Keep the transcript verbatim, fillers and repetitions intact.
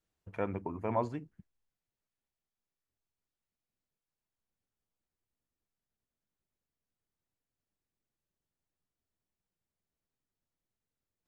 الكلام ده كله، فاهم قصدي؟